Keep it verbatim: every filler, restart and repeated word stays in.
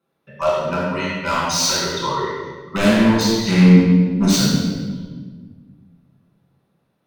But memory-bound secretory granules contain mucin.